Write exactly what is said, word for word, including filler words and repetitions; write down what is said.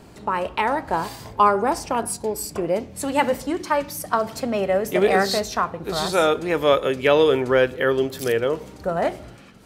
by Erica, our restaurant school student. So we have a few types of tomatoes that Erica is chopping for us. This is a, we have a, a yellow and red heirloom tomato. Good.